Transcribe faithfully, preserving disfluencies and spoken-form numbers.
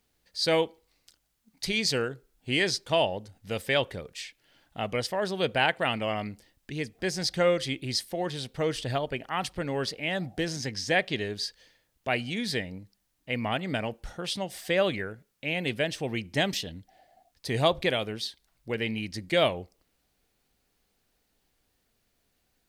So, teaser, he is called the Fail Coach. Uh, but as far as a little bit of background on him, he's a business coach. He, he's forged his approach to helping entrepreneurs and business executives by using a monumental personal failure and eventual redemption to help get others where they need to go.